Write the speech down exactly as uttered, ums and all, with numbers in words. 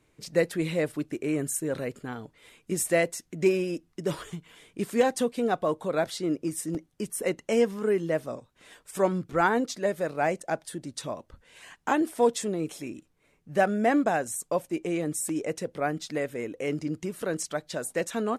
that we have with the A N C right now is that they, the, if we are talking about corruption, it's in, it's at every level, from branch level right up to the top. Unfortunately, the members of the A N C at a branch level and in different structures that are not